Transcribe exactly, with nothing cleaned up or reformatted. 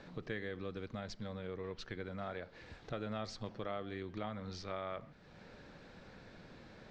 od tega je bilo devetnajst milijonov evrov evropskega denarja. Ta denar smo porabili v glavnem za